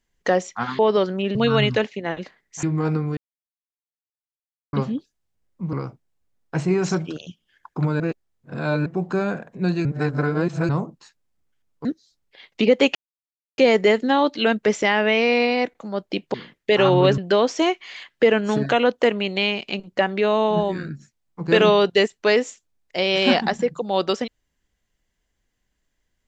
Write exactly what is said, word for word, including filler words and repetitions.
casi Ah, tipo dos mil, muy bonito humano, al final. sí, humano, muy Ujú. bueno. Así, o sea, Sí. como de a la época no llegué de Dragon ¿no? Ujú. Fíjate que Death Note lo empecé a ver como tipo, Ah, pero muy es doce, pero sí. nunca lo terminé. En cambio, mm, Yes. Ok. pero después, eh, hace como dos años,